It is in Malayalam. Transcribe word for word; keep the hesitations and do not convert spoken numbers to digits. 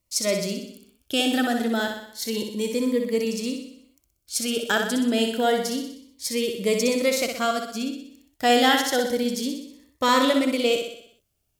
ശ്രജി, കേന്ദ്രമന്ത്രിമാർ ശ്രീ നിതിൻ ഗഡ്കരിജി, ശ്രീ അർജുൻ മേഘ്വാൾജി, ശ്രീ ഗജേന്ദ്ര ഷെഖാവത്ജി, കൈലാഷ് ചൗധരിജി, പാർലമെന്റിലെ